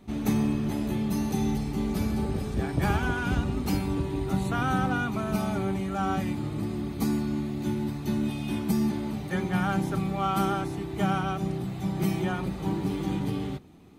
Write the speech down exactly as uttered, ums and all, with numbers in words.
Jangan salah menilaiku dengan semua sikap diamku.